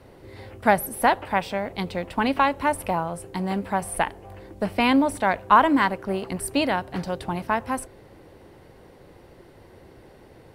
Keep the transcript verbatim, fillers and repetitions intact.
Press set pressure, enter twenty-five pascals, and then press set. The fan will start automatically and speed up until twenty-five pascals.